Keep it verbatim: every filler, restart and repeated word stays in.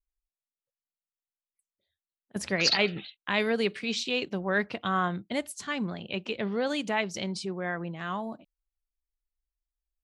That's great. I, I really appreciate the work. Um, and it's timely. It, it really dives into where are we now